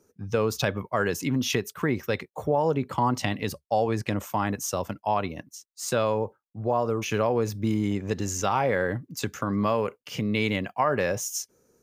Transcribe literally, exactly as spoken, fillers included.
those type of artists, even Schitt's Creek, like quality content is always going to find itself an audience. So while there should always be the desire to promote Canadian artists,